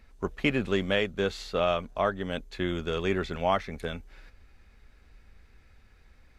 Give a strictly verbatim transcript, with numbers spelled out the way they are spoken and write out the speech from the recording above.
repeatedly made this uh, argument to the leaders in Washington.